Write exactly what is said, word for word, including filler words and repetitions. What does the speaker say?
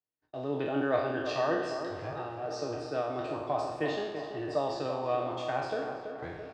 a little bit under one hundred shards, Okay. uh, so it's uh, much more cost efficient, and it's also uh, much faster. Great.